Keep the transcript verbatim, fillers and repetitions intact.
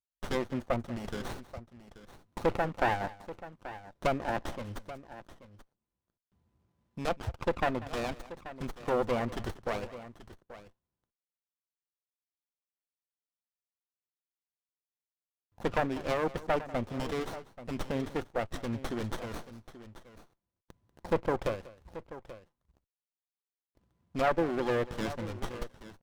Close in centimeters, centimeters. Click on File, click on File. Run Options, run Options. Next, click on Advanced and scroll down to Display. Down to display. Click on the arrow beside centimeters and change the selection to inches. Click OK. Click OK. Now the ruler appears in inches.